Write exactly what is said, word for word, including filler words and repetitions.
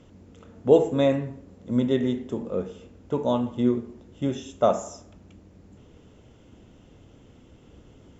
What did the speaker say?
both men immediately took a took on huge huge tasks